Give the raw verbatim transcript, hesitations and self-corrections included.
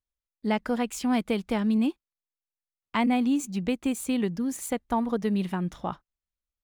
La correction est-elle terminée? Analyse du B T C le douze septembre deux mille vingt-trois.